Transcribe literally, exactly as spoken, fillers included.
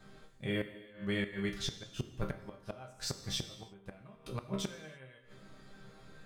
בהתחשב שהוא פתח בהתחלה, אז קצת קשה לבוא בטענות, למרות ש...